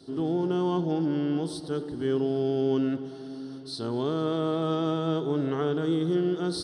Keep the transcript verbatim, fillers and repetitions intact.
وهم مستكبرون سواء عليهم